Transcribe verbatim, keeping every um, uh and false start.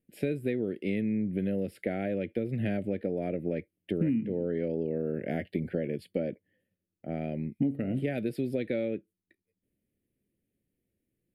says they were in Vanilla Sky. Like, doesn't have like a lot of like directorial hmm. or acting credits, but um, okay, yeah, this was like a